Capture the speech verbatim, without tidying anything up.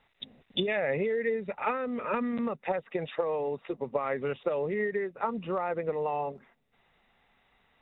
Yeah, here it is. I'm I'm a pest control supervisor, so here it is. I'm driving along.